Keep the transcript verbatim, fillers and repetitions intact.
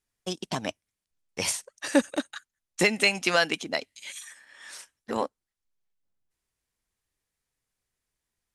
炒めです。全然自慢できない。でも